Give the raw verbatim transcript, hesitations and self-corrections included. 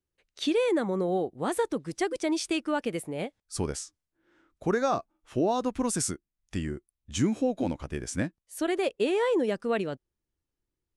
綺麗なものをわざとぐちゃぐちゃにしていくわけですね。そうです。これがフォワードプロセスっていう順方向の過程ですね。それで エーアイ の役割は